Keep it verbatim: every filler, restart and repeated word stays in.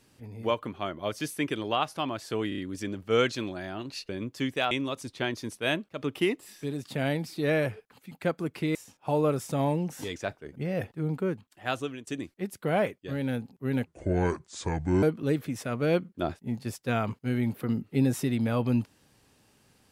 Welcome home. I was just thinking the last time I saw you was in the Virgin Lounge in two thousand. Lots has changed since then. Couple of kids? Bit has changed, yeah. A couple of kids, whole lot of songs. Yeah, exactly. Yeah, doing good. How's living in Sydney? It's great. Yeah. We're in a we're in a quiet suburb, leafy suburb. Nice. You're just um, moving from inner city Melbourne